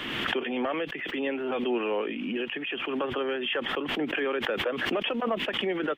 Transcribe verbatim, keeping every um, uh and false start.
który nie mamy tych pieniędzy za dużo i rzeczywiście służba zdrowia jest dzisiaj absolutnym priorytetem, no trzeba nad takimi wydatkami